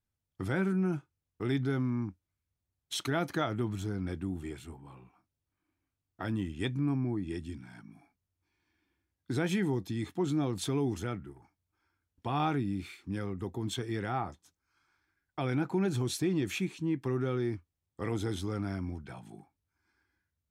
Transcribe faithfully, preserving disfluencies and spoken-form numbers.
Vern lidem zkrátka a dobře nedůvěřoval. Ani jednomu jedinému. Za život jich poznal celou řadu. Pár jich měl dokonce i rád, ale nakonec ho stejně všichni prodali rozezlenému davu.